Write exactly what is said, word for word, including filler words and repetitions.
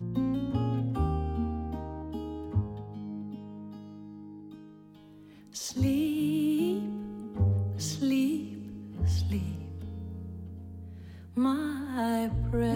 Sleep, sleep, sleep, my precious.